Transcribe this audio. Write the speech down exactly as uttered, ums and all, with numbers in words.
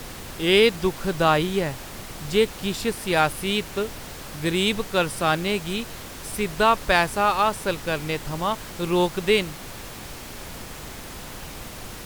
एह् दुखदाई ऐ जे किश सियासी हित गरीब करसानें गी सिद्धा पैसा हासल करने थमां रोकदे न।